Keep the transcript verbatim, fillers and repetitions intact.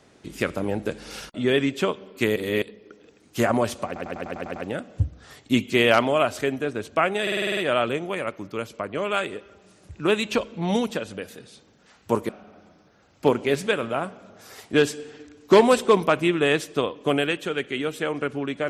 Y ciertamente, yo he dicho que, que amo a España y que amo a las gentes de España y a la lengua y a la cultura española. Y lo he dicho muchas veces, porque, porque es verdad. Entonces, ¿cómo es compatible esto con el hecho de que yo sea un republicano